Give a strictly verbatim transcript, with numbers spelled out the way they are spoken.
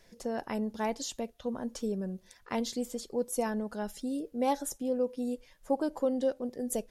ein breites Spektrum an Themen, einschließlich Ozeanographie, Meeresbiologie, Vogelkunde und Insekten.